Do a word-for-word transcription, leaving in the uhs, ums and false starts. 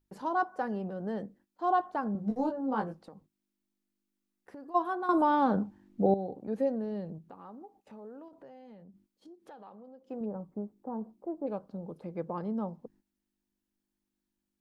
서랍장이면은 서랍장 문만 있죠. 그거 하나만 뭐 요새는 나무 결로 된 진짜 나무 느낌이랑 비슷한 스테지 같은 거 되게 많이 나오고